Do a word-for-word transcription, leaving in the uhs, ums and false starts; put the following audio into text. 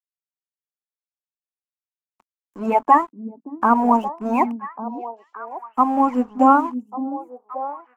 Лето? А может нет? А может да?